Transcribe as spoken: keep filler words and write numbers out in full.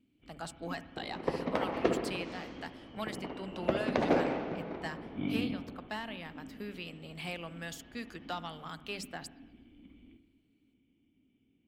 kanssa puhetta ja on ollut just siitä, että monesti tuntuu löytyvän, että he, jotka pärjäävät hyvin, niin heillä on myös kyky tavallaan kestää